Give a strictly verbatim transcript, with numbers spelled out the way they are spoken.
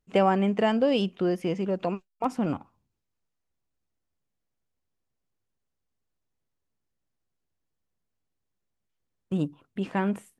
Te van entrando y tú decides si lo tomas o no. Sí, Behance